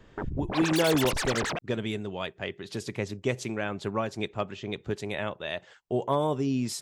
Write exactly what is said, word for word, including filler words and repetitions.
we know what's going to be in the white paper. It's just a case of getting round to writing it, publishing it, putting it out there. Or are these